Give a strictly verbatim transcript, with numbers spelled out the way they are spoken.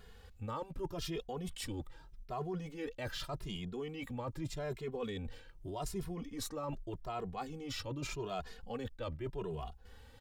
নাম প্রকাশে অনিচ্ছুক তাবলীগের এক সাথী দৈনিক মাতৃছায়াকে বলেন, ওয়াসিফুল ইসলাম ও তার বাহিনীর সদস্যরা অনেকটা বেপরোয়া।